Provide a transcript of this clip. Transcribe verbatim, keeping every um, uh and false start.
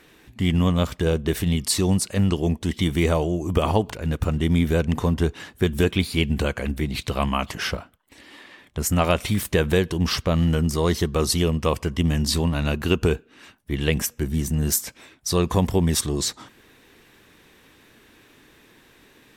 die nur nach der Definitionsänderung durch die W H O überhaupt eine Pandemie werden konnte, wird wirklich jeden Tag ein wenig dramatischer. Das Narrativ der weltumspannenden Seuche basierend auf der Dimension einer Grippe, wie längst bewiesen ist, soll kompromisslos